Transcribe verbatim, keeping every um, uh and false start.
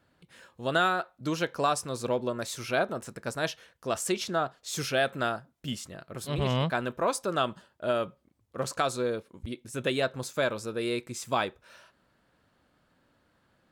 Вона дуже класно зроблена сюжетно, це така, знаєш, класична сюжетна пісня, розумієш? Uh-huh. Яка не просто нам е, розказує, задає атмосферу, задає якийсь вайб,